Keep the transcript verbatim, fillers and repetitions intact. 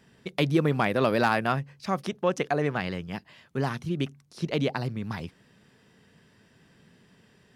มีไอเดียใหม่ๆตลอดเวลาเลยเนาะชอบคิดโปรเจกต์อะไรใหม่ๆอะไรอย่างเงี้ยเวลาที่พี่บิ๊กคิดไอเดียอะไรใหม่ๆ